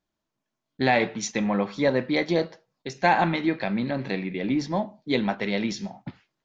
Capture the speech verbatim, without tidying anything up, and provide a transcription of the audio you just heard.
La epistemología de Piaget está a medio camino entre el idealismo y el materialismo.